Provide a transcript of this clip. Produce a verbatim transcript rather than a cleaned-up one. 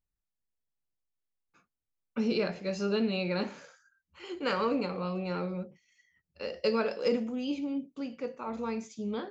Yeah, ficaste toda negra. Não, alinhava, alinhava. Eh, Agora, arborismo implica estar lá em cima.